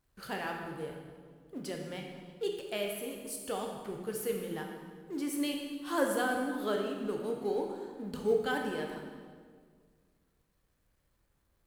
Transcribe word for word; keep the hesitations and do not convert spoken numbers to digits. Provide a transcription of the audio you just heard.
خراب ہو گیا جب میں ایک ایسے اسٹاک بروکر سے ملا جس نے ہزاروں غریب لوگوں کو دھوکہ دیا تھا۔